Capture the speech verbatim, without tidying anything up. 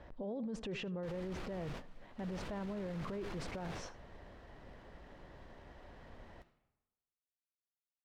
Old Mister Shimerda is dead, and his family are in great distress.